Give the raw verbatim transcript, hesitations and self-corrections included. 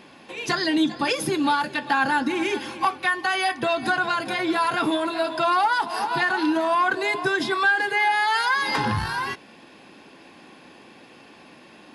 चलनी पई सी मार कटारा दी ओ कहंदा ये डोगर वर्गे यार होण लोको फिर लोड़ नहीं दुश्मन दे